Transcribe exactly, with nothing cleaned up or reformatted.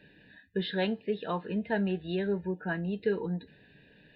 beschränkt sich auf intermediäre Vulkanite und